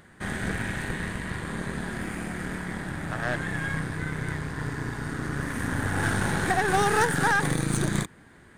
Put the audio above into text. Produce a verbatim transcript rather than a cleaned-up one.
Tahan. Lurus lah.